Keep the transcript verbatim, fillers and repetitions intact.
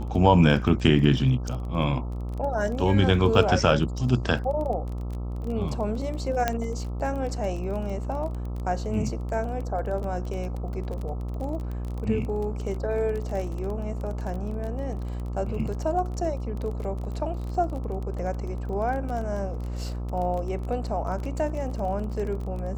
고맙네. 그렇게 얘기해 주니까. 어. 어, 도움이 아니야. 된 것 그 같아서 아주 뿌듯해. 어, 음, 어. 점심시간에 식당을 잘 이용해서 맛있는 음, 식당을 저렴하게 고기도 먹고 음, 그리고 계절을 잘 이용해서 다니면은 나도 음, 그 철학자의 길도 그렇고 청수사도 그렇고 내가 되게 좋아할 만한 어, 예쁜 정, 아기자기한 정원들을 보면서